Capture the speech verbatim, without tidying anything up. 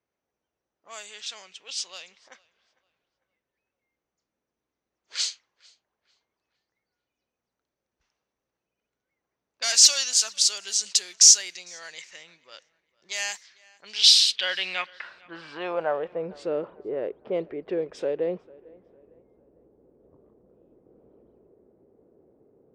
Oh, I hear someone's whistling. Guys, sorry this episode isn't too exciting or anything, but yeah, I'm just starting up the zoo and everything, so yeah, it can't be too exciting.